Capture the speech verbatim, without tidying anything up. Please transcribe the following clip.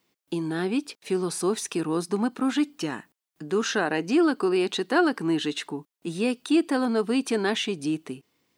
І навіть філософські роздуми про життя. Душа раділа, коли я читала книжечку «Які талановиті наші діти».